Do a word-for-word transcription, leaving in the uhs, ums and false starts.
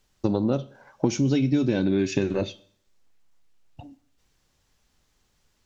zamanlar. Hoşumuza gidiyordu yani böyle şeyler.